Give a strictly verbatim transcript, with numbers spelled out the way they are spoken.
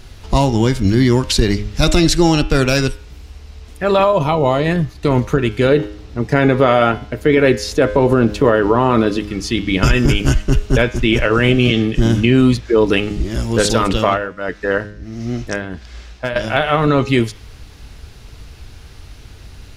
all the way from New York City. How things going up there, David? Hello, how are you? Doing pretty good. I'm kind of, uh, I figured I'd step over into Iran, as you can see behind me. That's the Iranian yeah. news building yeah, that's on fire up. back there. Mm-hmm. uh, I, yeah. I don't know if you've